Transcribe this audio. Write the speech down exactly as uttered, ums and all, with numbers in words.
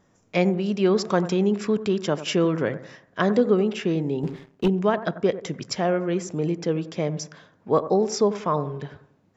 and videos containing footage of children undergoing training in what appeared to be terrorist military camps were also found.